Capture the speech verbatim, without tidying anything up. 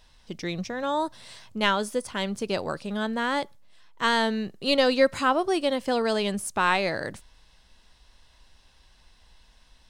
to dream journal, now's the time to get working on that. Um, you know, you're probably going to feel really inspired.